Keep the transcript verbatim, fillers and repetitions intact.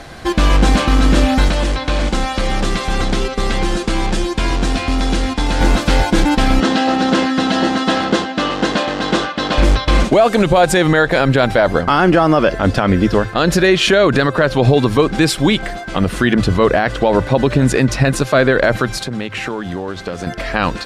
Welcome to Pod Save America. I'm John Favreau. I'm John Lovett. I'm Tommy Vitor. On today's show, Democrats will hold a vote this week on the Freedom to Vote Act, while Republicans intensify their efforts to make sure yours doesn't count.